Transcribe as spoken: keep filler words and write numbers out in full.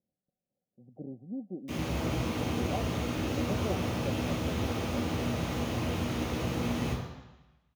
Zgryźliwy i